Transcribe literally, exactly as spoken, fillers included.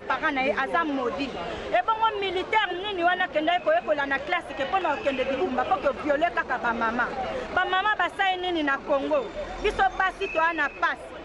Parana aza maudit. Et bon militaire nini wana kenda ko ekola na classe ke pona kende bitumba ko ko violer kaka ba mama. Ba mama ba sai nini na Congo. Biso pasi to ana passe.